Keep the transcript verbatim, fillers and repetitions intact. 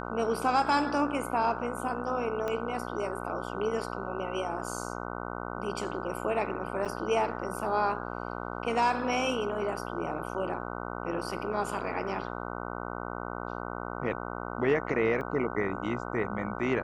Me gustaba tanto que estaba pensando en no irme a estudiar a Estados Unidos, como me habías dicho tú que fuera, que me fuera a estudiar. Pensaba quedarme y no ir a estudiar afuera, pero sé que me vas a regañar. Mira, voy a creer que lo que dijiste es mentira,